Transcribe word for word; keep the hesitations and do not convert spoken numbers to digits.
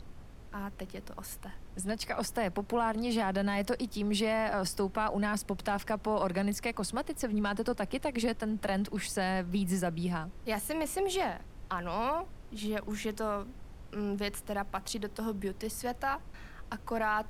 A teď je to Oste. Značka Oste je populárně žádaná, je to i tím, že stoupá u nás poptávka po organické kosmetice. Vnímáte to taky tak, že ten trend už se víc zabíhá? Já si myslím, že ano, že už je to věc, která patří do toho beauty světa, akorát